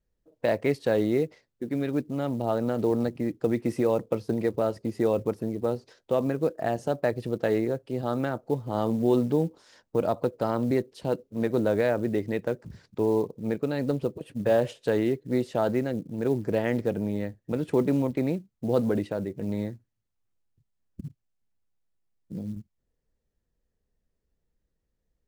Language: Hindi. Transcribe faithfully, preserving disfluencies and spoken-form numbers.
पैकेज चाहिए, क्योंकि मेरे को इतना भागना दौड़ना कि कभी किसी और पर्सन के पास, किसी और पर्सन के पास। तो आप मेरे को ऐसा पैकेज बताइएगा कि हाँ मैं आपको हाँ बोल दूं, और आपका काम भी अच्छा मेरे को लगा है अभी देखने तक। तो मेरे को ना एकदम सब कुछ बेस्ट चाहिए, क्योंकि शादी ना मेरे को ग्रैंड करनी है, मतलब छोटी मोटी नहीं, बहुत बड़ी शादी करनी है। हम्म।